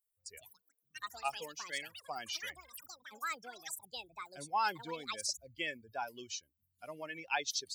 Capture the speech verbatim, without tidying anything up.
Yeah. Hawthorne strainer, fine strain. And while I'm doing this, again, the dilution. And while I'm doing this, again, the dilution. I don't want any ice chips